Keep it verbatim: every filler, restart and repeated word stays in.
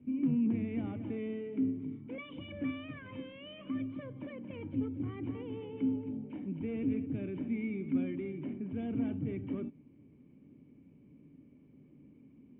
आते नहीं मैं आई हूँ छुप के छुपाते देर करती बड़ी जरा देखो